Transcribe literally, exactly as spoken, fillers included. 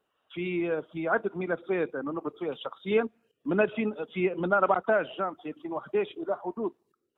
في في عده ملفات انا نربط فيها شخصيا من ألفين في من أربعة عشر جانفي ألفين وأحد عشر الى حدود